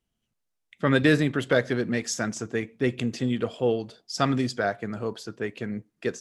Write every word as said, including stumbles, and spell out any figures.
from the Disney perspective, it makes sense that they they continue to hold some of these back in the hopes that they can get